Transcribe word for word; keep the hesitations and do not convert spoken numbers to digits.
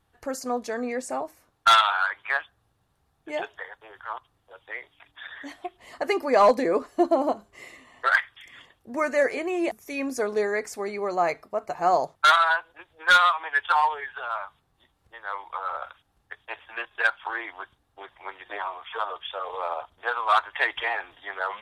personal journey yourself? Uh, I guess. It's yeah. a daily occurrence, I think. I think we all do. Right. Were there any themes or lyrics where you were like, what the hell? Uh, no, I mean, it's always, uh, you know, uh, it's an in-depth read with, with, when you're dealing with Philip, so uh, there's a lot to take in, you know.